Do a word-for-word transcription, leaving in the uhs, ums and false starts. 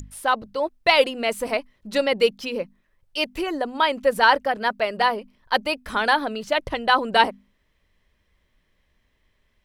ਸਭ ਤੋਂ ਭੈੜੀ ਮੈੱਸ ਹੈ ਜੋ ਮੈਂ ਦੇਖੀ ਹੈ। ਇੱਥੇ ਲੰਮਾ ਇੰਤਜ਼ਾਰ ਕਰਨਾ ਪੈਂਦਾ ਹੈ ਅਤੇ ਖਾਣਾ ਹਮੇਸ਼ਾ ਠੰਡਾ ਹੁੰਦਾ ਹੈ।